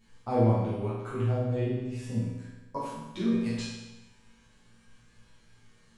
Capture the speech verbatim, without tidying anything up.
I wonder what could have made me think of doing it.